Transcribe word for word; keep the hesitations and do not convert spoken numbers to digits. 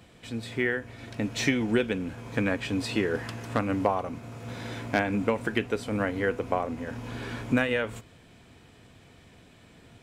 Here and two ribbon connections here, front and bottom, and don't forget this one right here at the bottom here. Now you have